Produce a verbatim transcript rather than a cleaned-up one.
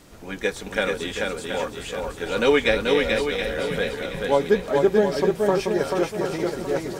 We've got some kind of some kind of partnership because I know we got I know we got. Well, I did I did bring some fresh guests just for you.